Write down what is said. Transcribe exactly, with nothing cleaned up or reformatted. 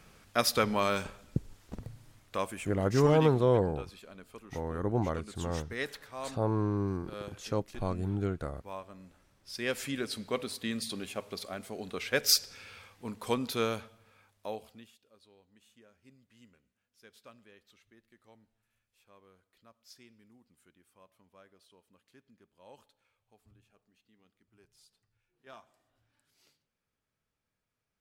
Erst einmal 라디오를 하면서 뭐 여러 번 말했지만 참 취업하기 힘들다. sehr viele zum Gottesdienst und ich habe das einfach unterschätzt und konnte auch nicht also mich hier hinbeamen. Selbst dann wäre ich zu spät gekommen. Ich habe knapp zehn Minuten für die Fahrt von Weigersdorf nach Klitten gebraucht. Hoffentlich hat mich niemand geblitzt. Ja.